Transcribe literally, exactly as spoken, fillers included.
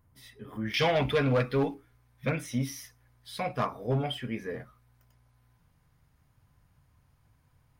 Rue Jean-Antoine Watteau, vingt-six, cent à Romans-sur-Isère